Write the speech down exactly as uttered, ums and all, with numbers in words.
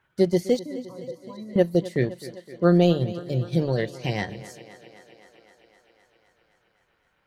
The decision of the troops remained in Himmler's hands.